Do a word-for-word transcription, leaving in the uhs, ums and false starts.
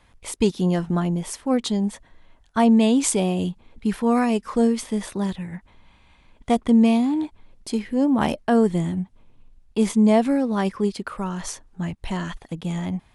Speaking of my misfortunes, I may say, before I close this letter, that the man to whom I owe them is never likely to cross my path again.